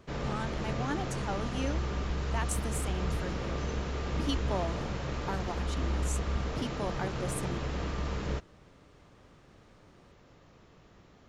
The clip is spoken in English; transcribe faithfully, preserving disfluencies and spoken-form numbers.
Mom, I want to tell you that's the same for you. People are watching us. People are listening.